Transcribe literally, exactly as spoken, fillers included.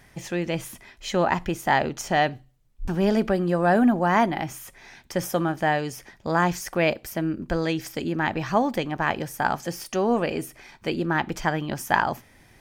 through this short episode to really bring your own awareness to some of those life scripts and beliefs that you might be holding about yourself, the stories that you might be telling yourself.